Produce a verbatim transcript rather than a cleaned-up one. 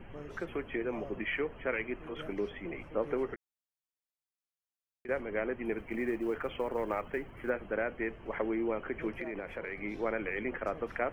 ka soo jeeda Muqdisho sharciga tooska loo siinay sababta wuxuu ila magaaladii nabadgelyadii way ka soo roonaatay sidaas daraadeed waxa weey waan ka joojinaynaa sharcigii waana la celin karaa dadkaas